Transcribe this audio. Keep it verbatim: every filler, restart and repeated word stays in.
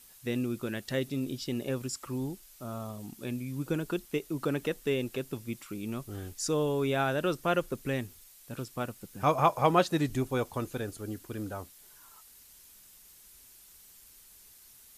Then we're gonna tighten each and every screw, um, and we're gonna get the, we're gonna get there and get the victory, you know. Mm. So yeah, that was part of the plan. That was part of the plan. How how how much did it do for your confidence when you put him down?